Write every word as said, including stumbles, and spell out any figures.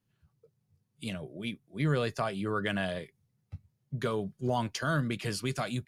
you know, we, we really thought you were going to go long term because we thought you